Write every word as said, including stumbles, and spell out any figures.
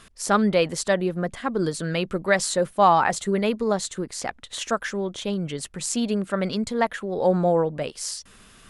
Someday the study of metabolism may progress so far as to enable us to accept structural changes proceeding from an intellectual or moral base.